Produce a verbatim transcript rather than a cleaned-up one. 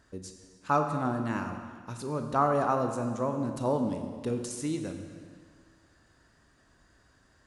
It's, how can I now, after what Darya Alexandrovna told me, go to see them?